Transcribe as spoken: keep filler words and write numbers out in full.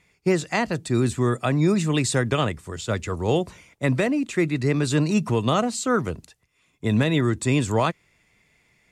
His attitudes were unusually sardonic for such a role, and Benny treated him as an equal, not a servant. In many routines, Rock